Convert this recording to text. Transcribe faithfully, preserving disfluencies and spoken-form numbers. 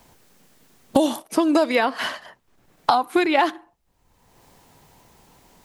어, 정답이야. 아프리아.